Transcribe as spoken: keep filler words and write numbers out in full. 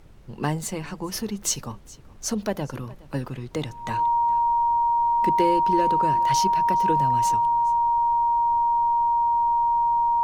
만세하고 소리치고 손바닥으로 얼굴을 때렸다. 그때 빌라도가 다시 바깥으로 나와서